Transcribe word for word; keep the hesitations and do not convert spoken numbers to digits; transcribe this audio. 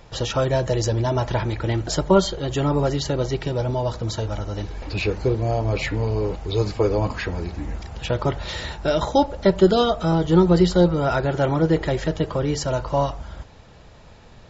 پرسش‌هایی را در زمینه مطرح می‌کنیم. سپاس جناب وزیر صاحب از اینکه برای ما وقت مصاحبه را دادین. تشکر. ما از شما وزارت فایده خوش آمدید میگم. تشکر. خب ابتدا جناب وزیر صاحب اگر در مورد کیفیت کاری سرک‌ها